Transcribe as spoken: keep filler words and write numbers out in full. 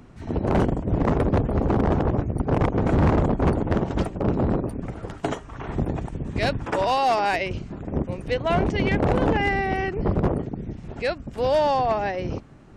Good boy. Won't be long till you're pulling. Good boy.